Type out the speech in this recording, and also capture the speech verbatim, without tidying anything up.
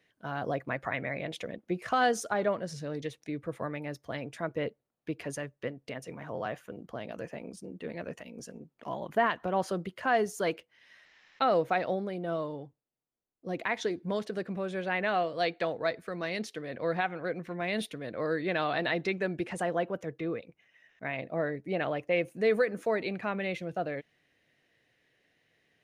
uh, like my primary instrument, because I don't necessarily just view performing as playing trumpet because I've been dancing my whole life and playing other things and doing other things and all of that, but also because like, oh, if I only know, like actually most of the composers I know like don't write for my instrument or haven't written for my instrument, or, you know, and I dig them because I like what they're doing. Right. Or, you know, like they've, they've written for it in combination with others.